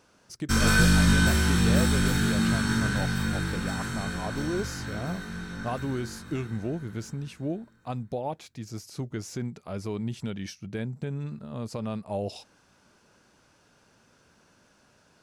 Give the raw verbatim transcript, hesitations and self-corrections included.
Es gibt also eine Bakterierin, die anscheinend immer noch auf der Jagd nach Radu ist. Ja. Radu ist irgendwo, wir wissen nicht wo. An Bord dieses Zuges sind also nicht nur die Studentinnen, sondern auch